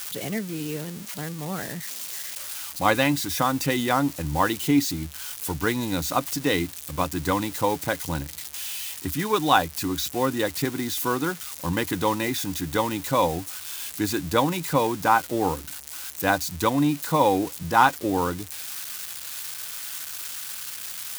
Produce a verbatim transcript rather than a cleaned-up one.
to interview you and learn more. My thanks to Shantae Young and Marty Casey for bringing us up to date about the DoniCo Pet Clinic. If you would like to explore the activities further or make a donation to DoniCo, visit donico dot org. That's donico dot org.